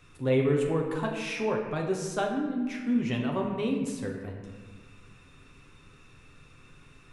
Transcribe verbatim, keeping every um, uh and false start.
Labors were cut short by the sudden intrusion of a maidservant.